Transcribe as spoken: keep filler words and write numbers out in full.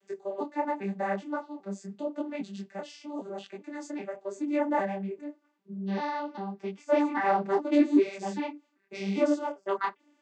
Se colocar na verdade uma roupa assim totalmente de cachorro, eu acho que a criança nem vai conseguir andar, amiga. Não, não tem que ser um bagulho difícil. Isso,